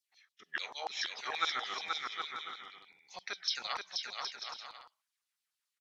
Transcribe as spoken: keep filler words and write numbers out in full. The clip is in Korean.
여러 여러 컨텐츠나